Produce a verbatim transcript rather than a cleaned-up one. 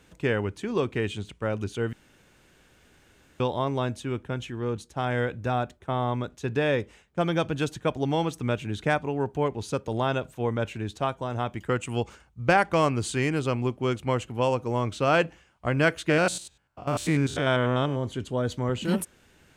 Care with two locations to proudly serve you. Online to a country roads tire dot com today. Coming up in just a couple of moments, the Metro News Capital Report will set the lineup for Metro News Talkline. Hoppy Kercheval back on the scene as I'm Luke Wiggs, Marcia Kovalik alongside our next guest. I've seen this guy around once or twice, Marcia.